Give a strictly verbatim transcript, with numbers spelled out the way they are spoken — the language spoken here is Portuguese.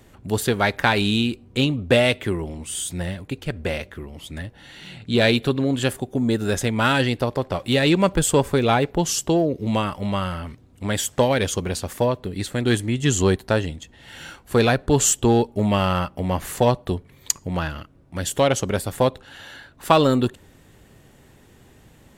você vai cair em backrooms, né? O que que é backrooms, né? E aí todo mundo já ficou com medo dessa imagem e tal, tal, tal. E aí uma pessoa foi lá e postou uma, uma, uma história sobre essa foto. Isso foi em dois mil e dezoito, tá, gente? Foi lá e postou uma, uma foto, uma, uma história sobre essa foto, falando que